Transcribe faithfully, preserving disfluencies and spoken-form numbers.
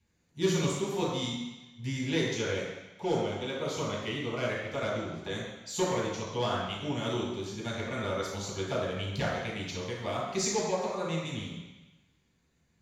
Io sono stufo di, di leggere come delle persone che io dovrei reputare adulte, sopra diciotto anni, uno è adulto e si deve anche prendere la responsabilità delle minchiate che dice o che fa, che si comportano da bambini.